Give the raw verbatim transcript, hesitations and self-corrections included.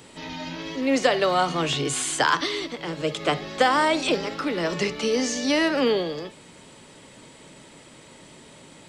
Nous allons arranger ça avec ta taille et la couleur de tes yeux. Mmh.